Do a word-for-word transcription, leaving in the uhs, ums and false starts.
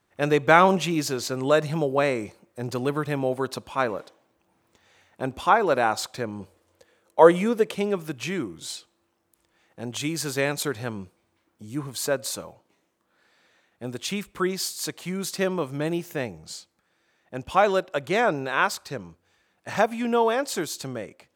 And they bound Jesus and led him away and delivered him over to Pilate. And Pilate asked him, "Are you the king of the Jews?" And Jesus answered him, "You have said so." And the chief priests accused him of many things. And Pilate again asked him, "Have you no answers to make?"